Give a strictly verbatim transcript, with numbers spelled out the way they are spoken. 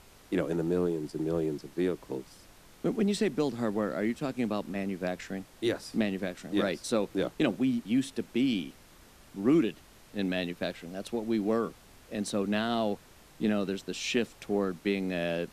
you know, in the millions and millions of vehicles. When you say build hardware, are you talking about manufacturing? Yes. Manufacturing, yes. Right. So, yeah. you know, we used to be rooted in manufacturing. That's what we were. And so now, you know, there's the shift toward being a,